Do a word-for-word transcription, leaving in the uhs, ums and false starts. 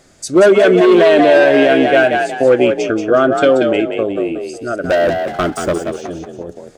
It's William Nylander, young guns for the Toronto Maple Leafs. Not a bad consolation for